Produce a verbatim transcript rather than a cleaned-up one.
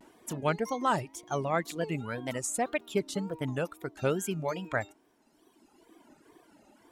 It's a wonderful light, a large living room, and a separate kitchen with a nook for cozy morning breakfast.